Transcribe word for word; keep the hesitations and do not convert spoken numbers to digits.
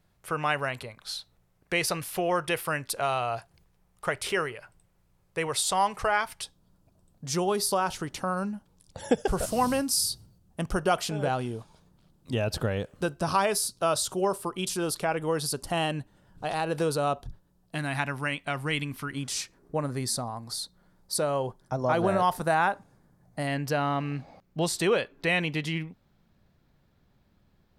for my rankings based on four different uh, criteria. They were songcraft, joy slash return, performance, and production value. Yeah, that's great. The the highest uh, score for each of those categories is a ten. I added those up, and I had a, ra- a rating for each one of these songs. So I, love I went that. off of that, and um, let's do it. Danny, did you